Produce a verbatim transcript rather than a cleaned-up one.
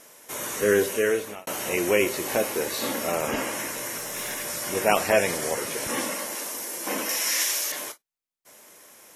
There is there is not a way to cut this um, without having a water jet.